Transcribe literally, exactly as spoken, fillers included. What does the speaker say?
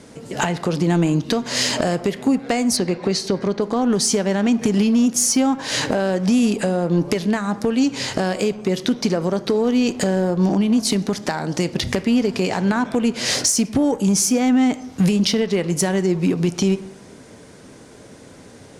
Ha il coordinamento, eh, per cui penso che questo protocollo sia veramente l'inizio eh, di eh, per Napoli eh, e per tutti i lavoratori eh, un inizio importante per capire che a Napoli si può insieme vincere e realizzare degli obiettivi.